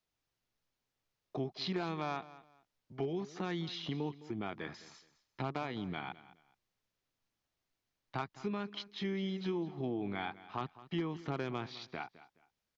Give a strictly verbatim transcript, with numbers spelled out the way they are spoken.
こちらは防災下妻です。ただいま竜巻注意情報が発表されました。